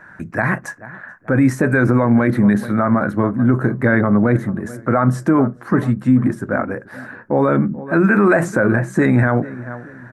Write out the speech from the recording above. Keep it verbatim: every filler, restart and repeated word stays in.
that. But he said there's a long waiting list and I might as well look at going on the waiting list. But I'm still pretty dubious about it. Although a little less so, seeing how